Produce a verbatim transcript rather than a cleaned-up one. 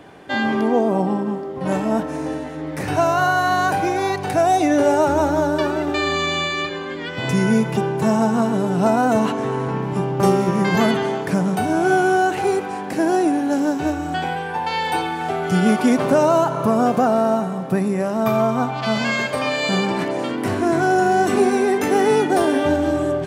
mo na kahit kailan di kita iiwan, kahit kailan di kita pababayaan.